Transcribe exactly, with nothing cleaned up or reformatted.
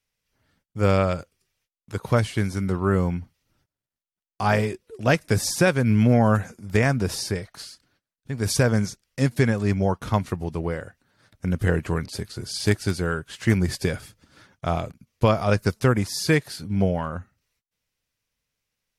the the questions in the room. I like the seven more than the six. I think the seven's infinitely more comfortable to wear than a pair of Jordan sixes. Sixes are extremely stiff. Uh, but I like the thirty-six more